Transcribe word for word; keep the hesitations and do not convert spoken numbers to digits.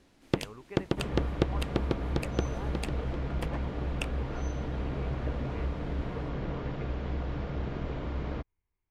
তেওঁলোকে দেখোন